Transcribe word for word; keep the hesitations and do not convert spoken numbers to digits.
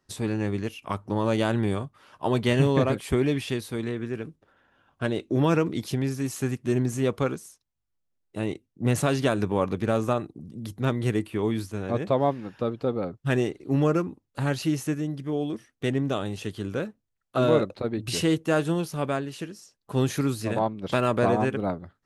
söylenebilir. Aklıma da gelmiyor. Ama genel olarak şöyle bir şey söyleyebilirim. Hani umarım ikimiz de istediklerimizi yaparız. Yani mesaj geldi bu arada. Birazdan gitmem gerekiyor o yüzden Ha, hani. tamamdır. Tabii tabii abi. Hani umarım her şey istediğin gibi olur. Benim de aynı şekilde. Ee, Umarım tabii Bir ki. şeye ihtiyacın olursa haberleşiriz. Konuşuruz yine. Tamamdır. Ben haber Tamamdır ederim. abi.